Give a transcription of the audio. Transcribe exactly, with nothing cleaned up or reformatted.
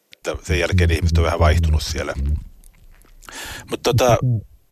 Sen jälkeen ihmiset on vähän vaihtunut siellä. Mutta tota,